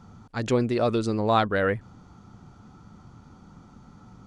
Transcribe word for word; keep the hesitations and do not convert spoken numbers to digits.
I joined the others in the library.